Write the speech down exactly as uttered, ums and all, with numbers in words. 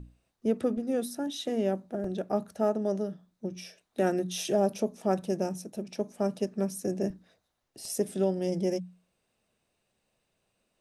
Yapabiliyorsan şey yap bence, aktarmalı uç. Yani ç- ya çok fark ederse, tabii çok fark etmezse de sefil olmaya gerek.